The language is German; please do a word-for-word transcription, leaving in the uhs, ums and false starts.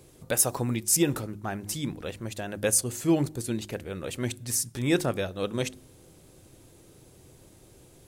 besser kommunizieren können mit meinem Team oder ich möchte eine bessere Führungspersönlichkeit werden oder ich möchte disziplinierter werden oder möchte